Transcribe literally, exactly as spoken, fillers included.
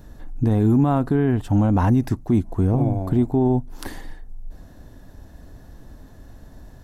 네, 음악을 정말 많이 듣고 있고요. 어. 그리고